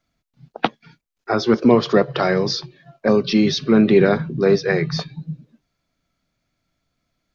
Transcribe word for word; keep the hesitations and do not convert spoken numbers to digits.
As with most reptiles, "L. g. splendida" lays eggs.